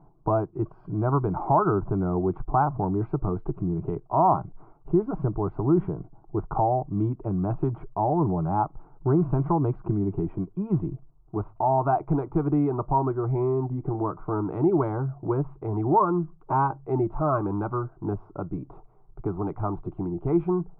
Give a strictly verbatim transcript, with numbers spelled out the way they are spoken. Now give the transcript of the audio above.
but it's never been harder to know which platform you're supposed to communicate on. Here's a simpler solution. With call, meet, and message all in one app, RingCentral makes communication easy. With all that connectivity in the palm of your hand, you can work from anywhere, with anyone, at any time, and never miss a beat. Because when it comes to communication,